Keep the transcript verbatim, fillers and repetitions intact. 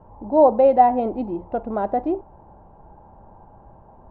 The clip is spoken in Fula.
go'o ɓeyda hen ɗiɗi tottuma tati